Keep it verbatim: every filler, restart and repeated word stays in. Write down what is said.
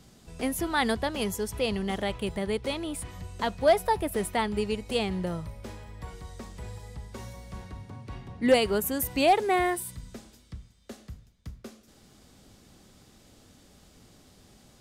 En su mano también sostiene una raqueta de tenis. Apuesto a que se están divirtiendo. Luego sus piernas.